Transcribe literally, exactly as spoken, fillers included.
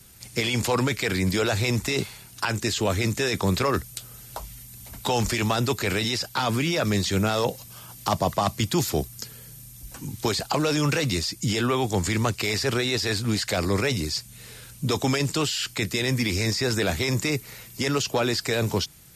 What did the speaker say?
el informe que rindió la gente ante su agente de control, confirmando que Reyes habría mencionado a papá Pitufo. Pues habla de un Reyes y él luego confirma que ese Reyes es Luis Carlos Reyes. Documentos que tienen diligencias de la gente y en los cuales quedan constancias